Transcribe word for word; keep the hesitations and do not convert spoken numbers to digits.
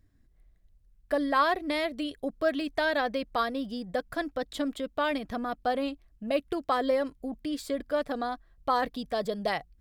कल्लार नैह्‌र दी उप्परली धारा दे पानी गी दक्खन पच्छम च प्हाड़ें थमां परें मेट्टुपालयम ऊटी सिड़का थमां पार कीता जंदा ऐ।